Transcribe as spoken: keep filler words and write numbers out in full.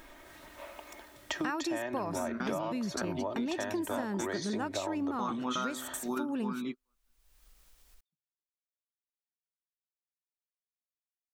Audi's boss was booted amid concerns that the luxury marque risks falling